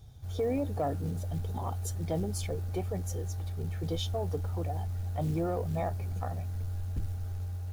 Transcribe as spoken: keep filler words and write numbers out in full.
Period gardens and plots demonstrate differences between traditional Dakota and Euro-American farming.